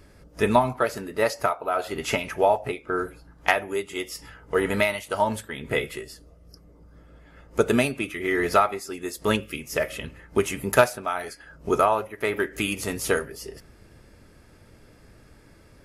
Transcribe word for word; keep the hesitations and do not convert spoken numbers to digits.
Then long pressing the desktop allows you to change wallpaper, add widgets, or even manage the home screen pages. But the main feature here is obviously this Blink feed section, which you can customize with all of your favorite feeds and services.